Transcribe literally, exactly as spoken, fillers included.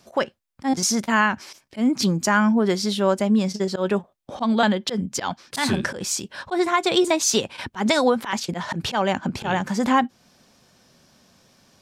会，但只是他可能紧张，或者是说在面试的时候就慌乱了阵脚，但很可惜，或是他就一直在写，把这个文法写得很漂亮很漂亮，可是他